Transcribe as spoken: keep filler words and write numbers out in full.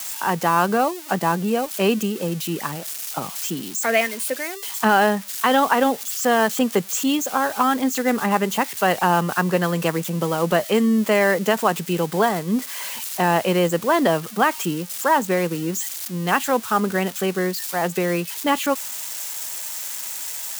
Adagio, Adagio, A D A G I O, teas. Are they on Instagram? Uh, I don't, I don't uh, think the teas are on Instagram. I haven't checked, but um, I'm going to link everything below. But in their Deathwatch Beetle blend, uh, it is a blend of black tea, raspberry leaves, natural pomegranate flavors, raspberry, natural